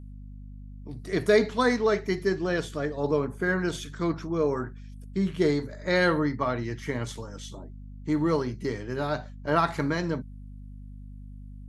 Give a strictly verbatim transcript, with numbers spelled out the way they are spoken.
if they played like they did last night, although in fairness to Coach Willard, he gave everybody a chance last night. He really did. And I and I commend them